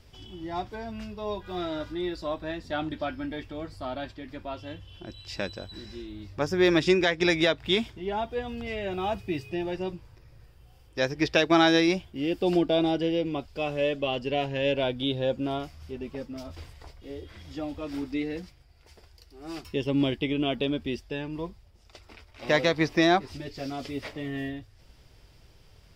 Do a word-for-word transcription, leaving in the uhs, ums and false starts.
यहाँ पे हम तो अपनी शॉप है श्याम डिपार्टमेंटल स्टोर, सारा स्टेट के पास है। अच्छा अच्छा जी। बस ये मशीन क्या की लगी आपकी? यहाँ पे हम ये अनाज पीसते हैं भाई साहब। जैसे किस टाइप का अनाज है ये? ये तो मोटा अनाज है, मक्का है, बाजरा है, रागी है, अपना ये देखिए अपना ये जौ का गूदी है। ये सब मल्टीग्रेन आटे में पीसते हैं हम लोग। क्या क्या पीसते हैं आप? इसमें चना पीसते हैं,